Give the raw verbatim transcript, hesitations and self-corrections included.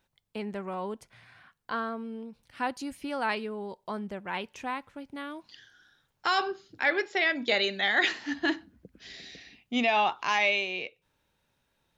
in the road. Um, how do you feel? Are you on the right track right now? Um, I would say I'm getting there. You know, I,